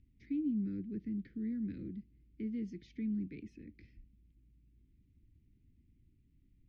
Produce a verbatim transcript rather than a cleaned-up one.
Training mode within career mode, it is extremely basic.